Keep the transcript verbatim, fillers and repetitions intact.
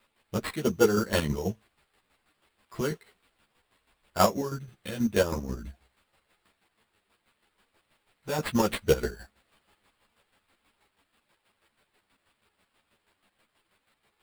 Let's get a better angle. Click, outward and downward. That's much better.